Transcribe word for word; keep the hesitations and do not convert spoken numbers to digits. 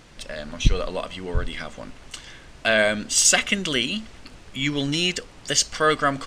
Um, I'm sure that a lot of you already have one. Um, secondly, you will need this program